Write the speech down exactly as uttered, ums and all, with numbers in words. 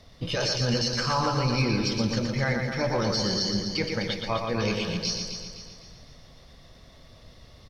adjustment is commonly used when comparing prevalences in different populations.